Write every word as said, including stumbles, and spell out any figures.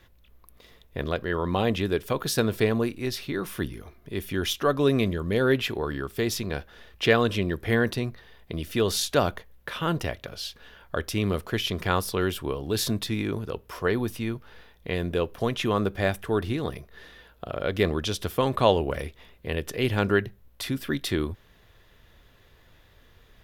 And let me remind you that Focus on the Family is here for you. If you're struggling in your marriage or you're facing a challenge in your parenting and you feel stuck, contact us. Our team of Christian counselors will listen to you, they'll pray with you, and they'll point you on the path toward healing. Uh, again, we're just a phone call away, and it's eight hundred, two three two,